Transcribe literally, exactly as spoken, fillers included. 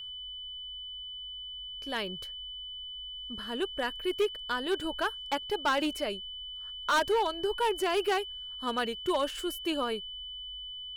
Client, ভালো প্রাকৃতিক আলো ঢোকা একটা বাড়ি চাই। আধো অন্ধকার জায়গায় আমার একটু অস্বস্তি হয়।